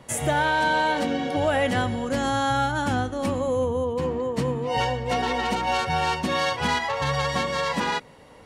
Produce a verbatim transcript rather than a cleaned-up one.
Estando enamorado.